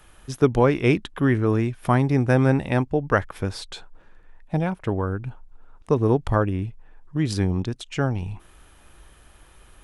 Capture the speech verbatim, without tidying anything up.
As the boy ate greedily, finding them an ample breakfast, and afterward the little party resumed its journey.